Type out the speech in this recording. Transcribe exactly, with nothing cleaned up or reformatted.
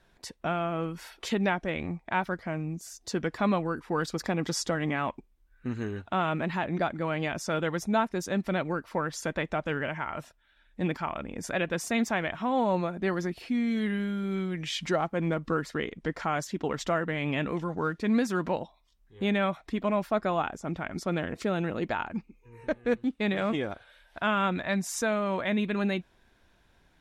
of kidnapping Africans to become a workforce was kind of just starting out. Mm-hmm. Um, and hadn't got going yet. So there was not this infinite workforce that they thought they were going to have in the colonies. And at the same time at home, there was a huge drop in the birth rate because people were starving and overworked and miserable. Yeah. You know, people don't fuck a lot sometimes when they're feeling really bad, mm-hmm. you know? Yeah. Um, and so, and even when they